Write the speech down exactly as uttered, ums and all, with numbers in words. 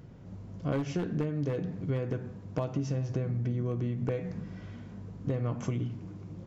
I assured them that where the party sends them we will back them up fully